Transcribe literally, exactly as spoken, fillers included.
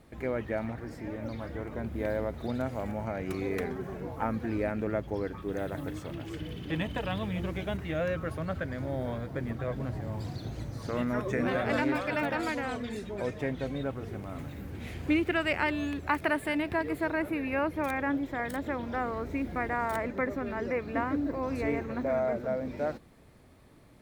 Que vayamos recibiendo mayor cantidad de vacunas, vamos a ir ampliando la cobertura de las personas. En este rango, ministro, ¿qué cantidad de personas tenemos pendientes de vacunación? Son ochenta mil aproximadamente. Ministro, de al AstraZeneca que se recibió, ¿se va a garantizar la segunda dosis para el personal de blanco? Y sí, hay algunas la, la ventaja